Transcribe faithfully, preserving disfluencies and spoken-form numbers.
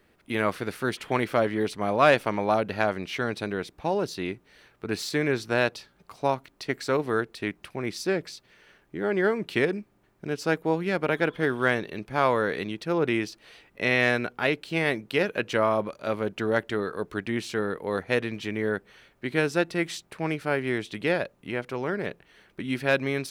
you know, for the first twenty-five years of my life, I'm allowed to have insurance under his policy. But as soon as that clock ticks over to twenty-six, you're on your own, kid. And it's like, well, yeah, but I got to pay rent and power and utilities, and I can't get a job of a director or producer or head engineer because that takes twenty-five years to get. You have to learn it. But you've had me in